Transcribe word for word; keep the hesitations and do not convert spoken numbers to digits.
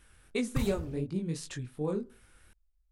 Is the young lady Miss Trefoil?